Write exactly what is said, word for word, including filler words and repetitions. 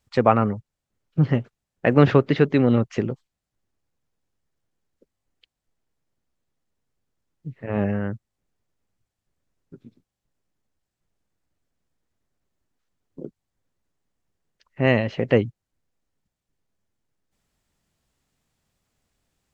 হচ্ছে বানানো। একদম সত্যি সত্যি মনে হচ্ছিল। হ্যাঁ, হ্যাঁ সেটাই।